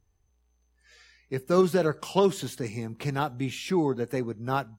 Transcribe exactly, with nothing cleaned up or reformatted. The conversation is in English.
If those that are closest to him cannot be sure that they would not